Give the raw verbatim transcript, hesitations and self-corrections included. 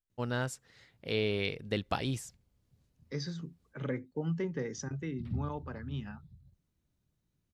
zonas eh, del país. Eso es recontra interesante y nuevo para mí, ¿ah?